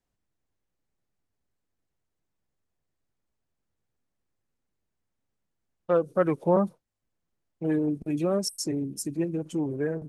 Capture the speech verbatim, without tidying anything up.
Pas, pas de quoi. Euh, déjà, c'est c'est bien d'être ouvert